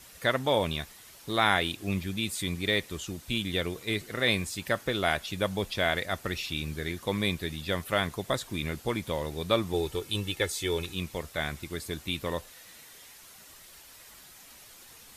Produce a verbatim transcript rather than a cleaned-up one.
Carbonia, l'A I un giudizio indiretto su Pigliaru e Renzi, Cappellacci da bocciare a prescindere. Il commento è di Gianfranco Pasquino, il politologo, dal voto indicazioni importanti, questo è il titolo.